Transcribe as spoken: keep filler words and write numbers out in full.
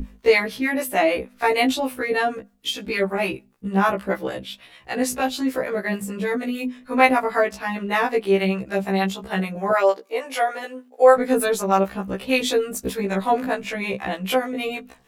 They are here to say financial freedom should be a right, not a privilege, and especially for immigrants in Germany who might have a hard time navigating the financial planning world in German, or because there's a lot of complications between their home country and Germany.